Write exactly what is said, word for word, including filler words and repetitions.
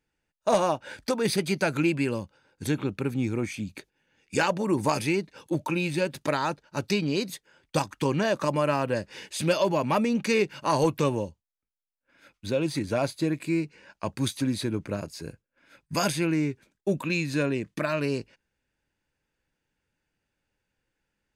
Aha, to by se ti tak líbilo, řekl první hrošík. Já budu vařit, uklízet, prát a ty nic? Tak to ne, kamaráde, jsme oba maminky a hotovo. Vzali si zástěrky a pustili se do práce. Vařili, uklízeli, prali